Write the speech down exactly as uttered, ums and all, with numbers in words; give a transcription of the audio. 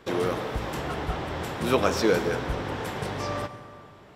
무조건 같이 찍어야 돼요.